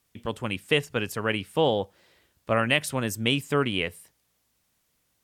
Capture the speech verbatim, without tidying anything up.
April twenty-fifth, but it's already full. But our next one is May thirtieth.